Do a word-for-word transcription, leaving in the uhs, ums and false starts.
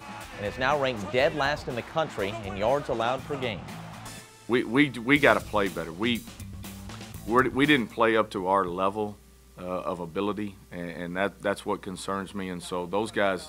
and is now ranked dead last in the country in yards allowed per game. We we we got to play better. We we're, we didn't play up to our level uh, of ability, and, and that that's what concerns me. And so those guys